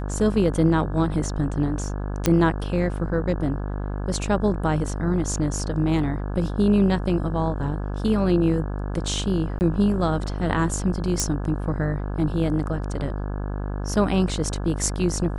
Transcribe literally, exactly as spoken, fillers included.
Sylvia did not want his penitence, did not care for her ribbon, was troubled by his earnestness of manner, but he knew nothing of all that. He only knew that she, whom he loved, had asked him to do something for her, and he had neglected it. So anxious to be excused and